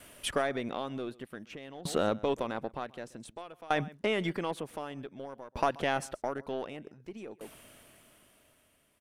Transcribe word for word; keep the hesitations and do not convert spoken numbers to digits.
subscribing on those different channels, uh, both on Apple Podcasts and Spotify. And you can also find more of our podcast, article, and video